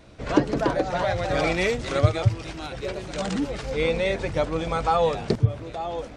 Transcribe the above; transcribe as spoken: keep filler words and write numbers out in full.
Yang ini berapa? Ini tiga puluh lima tahun. dua puluh tahun.